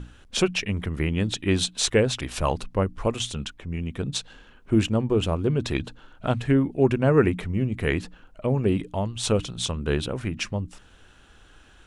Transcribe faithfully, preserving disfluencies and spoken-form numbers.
Such inconvenience is scarcely felt by Protestant communicants, whose numbers are limited and who ordinarily communicate only on certain Sundays of each month.